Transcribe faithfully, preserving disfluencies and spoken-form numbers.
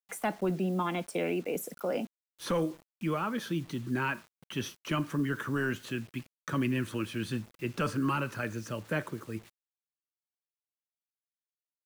step would be monetary, basically. So you obviously did not just jump from your careers to becoming influencers. It, it doesn't monetize itself that quickly.